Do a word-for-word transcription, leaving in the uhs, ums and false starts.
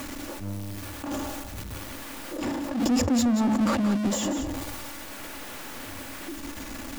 Каких ты звуков любишь?